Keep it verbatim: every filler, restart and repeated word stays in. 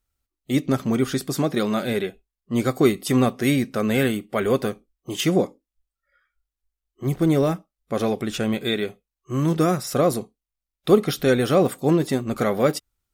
Ит, нахмурившись, посмотрел на Эри. Никакой темноты, тоннелей, полета, ничего. «Не поняла», – пожала плечами Эри. «Ну да, сразу. Только что я лежала в комнате, на кровати,